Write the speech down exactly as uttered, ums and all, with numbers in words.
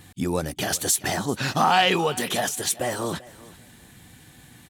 You want to cast a spell? I want to cast a spell.